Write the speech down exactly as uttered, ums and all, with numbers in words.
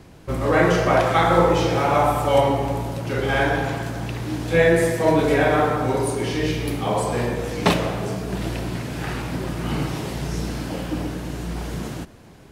Arranged by Kako Ishihara from Japan, Tales from the Vienna, Kurzgeschichten aus dem Friedland.